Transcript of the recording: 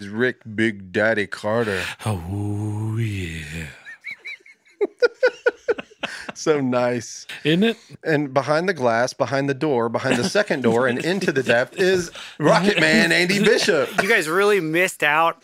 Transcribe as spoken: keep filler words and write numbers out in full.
Rick Big Daddy Carter. Oh, yeah. So nice. Isn't it? And behind the glass, behind the door, behind the second door, and into the depth is Rocket Man Andy Bishop. You guys really missed out